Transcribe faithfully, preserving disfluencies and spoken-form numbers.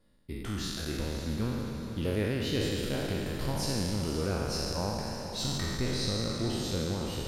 et tous à des millions, il avait réussi à soustraire quelques trente-cinq millions de dollars à sa banque sans que personne ose seulement le